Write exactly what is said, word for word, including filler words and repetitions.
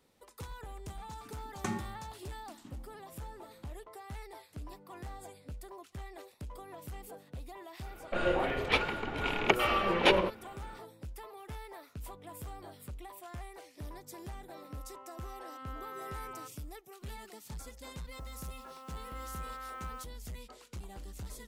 Mira que fácil